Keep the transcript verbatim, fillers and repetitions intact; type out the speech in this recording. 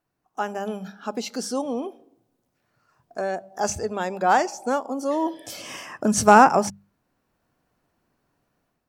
Und dann habe ich gesungen, äh, erst in meinem Geist, ne, und so. Und zwar aus